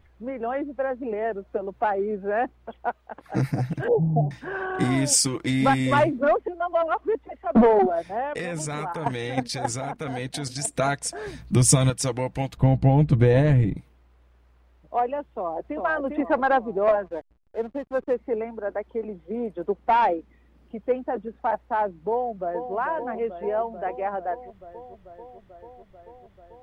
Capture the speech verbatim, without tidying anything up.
milhões de brasileiros pelo país, né? Isso, e... Mas, mas não se não é uma notícia boa, né? Vamos exatamente, lá. exatamente, os destaques do sauna de sabor ponto com ponto b r. Olha só, tem uma notícia maravilhosa. Eu não sei se você se lembra daquele vídeo do pai que tenta disfarçar as bombas bomba, lá na bomba, região bomba, da Guerra bomba, das... Bomba, bomba, bomba, bomba, bomba.